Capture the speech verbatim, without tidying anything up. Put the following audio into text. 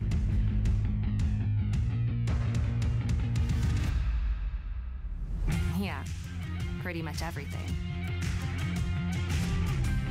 Yeah, pretty much everything.